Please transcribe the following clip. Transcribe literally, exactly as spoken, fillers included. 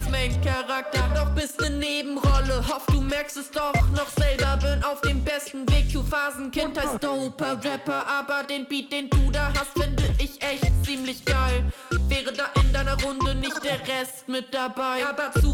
Main-Charakter, doch bist ne Nebenrolle. Hoff, du merkst es doch noch selber, bin auf dem besten Weg. Q-Phasen, Kindheit, doper Rapper, aber den Beat, den du da hast, finde ich echt ziemlich geil. Wäre da in deiner Runde nicht der Rest mit dabei, aber zu